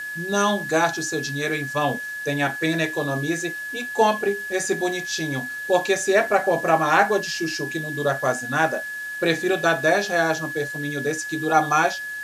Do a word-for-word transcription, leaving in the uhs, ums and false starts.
Não gaste o seu dinheiro em vão. Tenha pena, economize e compre esse bonitinho. Porque se é para comprar uma água de chuchu que não dura quase nada, prefiro dar dez reais no perfuminho desse que dura mais